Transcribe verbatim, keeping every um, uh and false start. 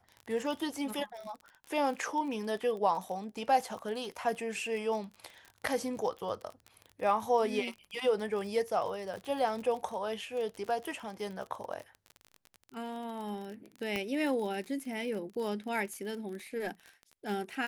比如说最近非常、嗯、非常出名的这个网红迪拜巧克力，它就是用开心果做的，然后也、嗯、也有那种椰枣味的，这两种口味是迪拜最常见的口味。哦，对，因为我之前有过土耳其的同事，嗯、呃，他